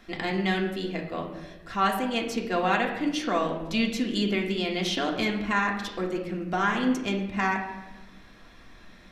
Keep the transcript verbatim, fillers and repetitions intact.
an unknown vehicle, causing it to go out of control due to either the initial impact or the combined impact